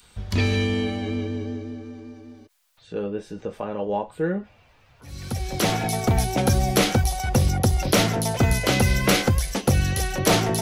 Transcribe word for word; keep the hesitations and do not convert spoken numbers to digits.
So this is the final walkthrough.